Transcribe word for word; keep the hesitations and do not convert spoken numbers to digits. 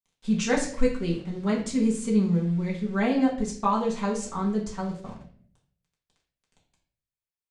He dressed quickly and went to his sitting room, where he rang up his father's house on the telephone.